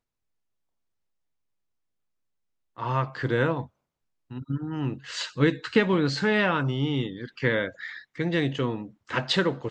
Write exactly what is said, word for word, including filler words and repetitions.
아, 그래요? 음, 어떻게 보면 서해안이 이렇게 굉장히 좀 다채롭고